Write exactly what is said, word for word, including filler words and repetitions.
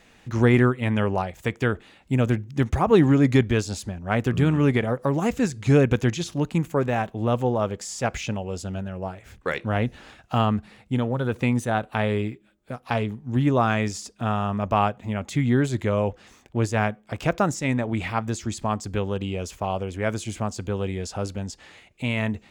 greater in their life. Like they're, you know, they're they're probably really good businessmen, right? They're doing really good. Our, our life is good, but they're just looking for that level of exceptionalism in their life, right? Right. Um, you know, one of the things that I I realized um, about you know two years ago was that I kept on saying that we have this responsibility as fathers, we have this responsibility as husbands, and